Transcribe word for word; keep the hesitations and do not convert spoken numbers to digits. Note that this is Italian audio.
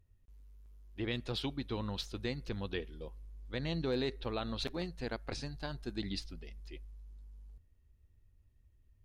Diventa subito uno studente modello, venendo eletto l'anno seguente rappresentante degli studenti.